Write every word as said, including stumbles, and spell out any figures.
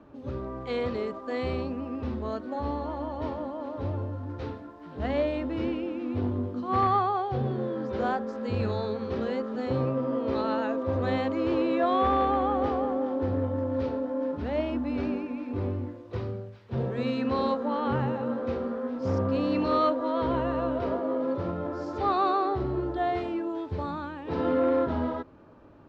anything but love, baby, 'cause that's the only thing I've plenty of. Baby, dream a while, scheme a while, someday you'll find